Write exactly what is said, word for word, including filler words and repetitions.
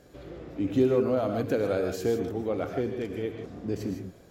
Y quiero nuevamente agradecer un poco a la gente que